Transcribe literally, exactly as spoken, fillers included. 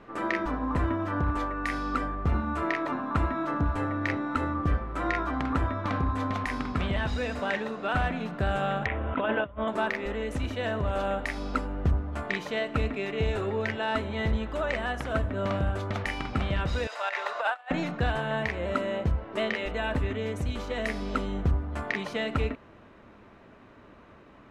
pray for àlùbáríkà kọ́lọ́run bá fèrè síṣẹ́ wa iṣẹ́ kékeré owó ńlá yẹn ni kó yá sọ́dọ̀ wa mi à pray for àlùbáríkà ẹlẹ́dàá fèrè síṣẹ́ mi iṣẹ́ kékeré.